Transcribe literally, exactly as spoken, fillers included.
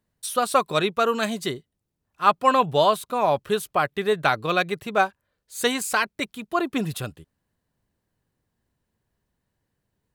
ବିଶ୍ୱାସ କରିପାରୁ ନାହିଁ ଯେ ଆପଣ ବସ୍‌ଙ୍କ ଅଫିସ୍ ପାର୍ଟିରେ ଦାଗ ଲାଗିଥିବା ସେହି ସାର୍ଟଟି କିପରି ପିନ୍ଧିଛନ୍ତି